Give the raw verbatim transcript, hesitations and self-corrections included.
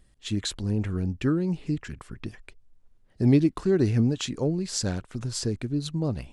She explained her enduring hatred for Dick, and made it clear to him that she only sat for the sake of his money.